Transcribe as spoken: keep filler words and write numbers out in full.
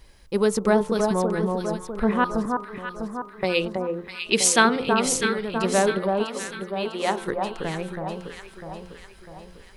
It was a breathless moment, perhaps afraid. If some, if some devoted made the effort to pray.